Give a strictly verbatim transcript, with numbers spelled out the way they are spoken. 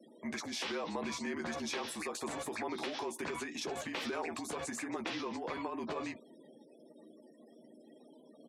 dich nicht schwer, Mann, ich nehme dich nicht ernst. Du sagst, versuch's doch mal mit Rohkost, Digga, seh ich aus wie Flair. Und du sagst, ich seh mein Dealer nur einmal und dann nie.